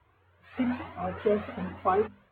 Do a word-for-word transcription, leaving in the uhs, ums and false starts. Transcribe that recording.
Six archers and five